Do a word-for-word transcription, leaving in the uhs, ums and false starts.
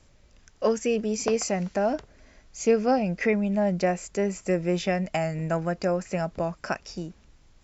O C B C Centre, Civil and Criminal Justice Division and Novotel Singapore Clarke Quay